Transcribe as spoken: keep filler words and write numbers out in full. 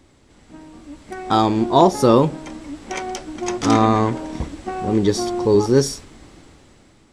Um, also, uh, let me just close this.